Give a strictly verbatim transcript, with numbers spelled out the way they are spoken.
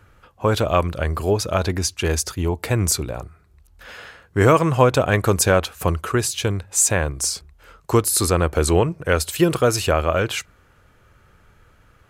heute Abend ein großartiges Jazz-Trio kennenzulernen. Wir hören heute ein Konzert von Christian Sands. Kurz zu seiner Person: Er ist vierunddreißig Jahre alt,